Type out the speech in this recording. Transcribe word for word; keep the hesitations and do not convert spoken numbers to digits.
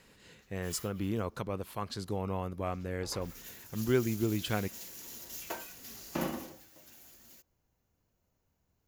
And it's going to be, you know, a couple other functions going on while I'm there. So I'm really, really trying to